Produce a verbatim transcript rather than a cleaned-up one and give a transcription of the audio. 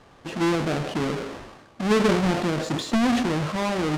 way back here, you're going to have to have substantially higher